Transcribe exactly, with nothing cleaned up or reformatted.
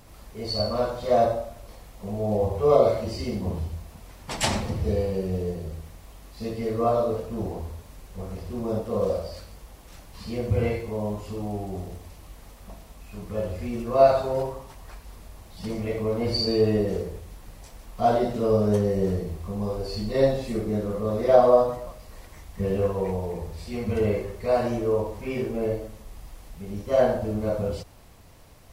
esa marcha, como todas las que hicimos. Este, sé que Eduardo estuvo, porque estuvo en todas, siempre con su, su perfil bajo, siempre con ese hálito de, como de silencio que lo rodeaba, pero siempre cálido, firme, militante, una persona.